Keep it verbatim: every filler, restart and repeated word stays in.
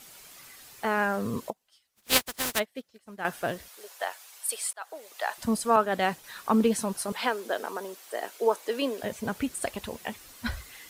Um, och Greta Thunberg fick liksom därför lite sista ordet. Hon svarade om det är sånt som händer när man inte återvinner sina pizzakartonger.